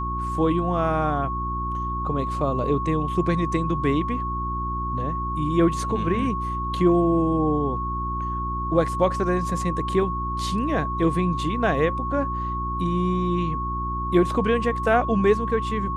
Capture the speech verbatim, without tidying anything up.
foi uma... Como é que fala? Eu tenho um Super Nintendo Baby, né? E eu descobri uhum. que o... O Xbox trezentos e sessenta que eu tinha, eu vendi na época. E eu descobri onde é que tá o mesmo que eu tive